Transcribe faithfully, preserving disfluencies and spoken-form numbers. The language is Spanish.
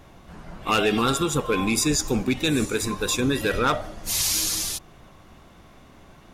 Además, los aprendices compiten en presentaciones de rap.